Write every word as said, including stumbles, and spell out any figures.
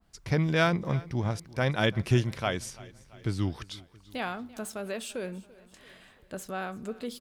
kennenlernen und du hast deinen alten Kirchenkreis besucht. Ja, das war sehr schön. Das war wirklich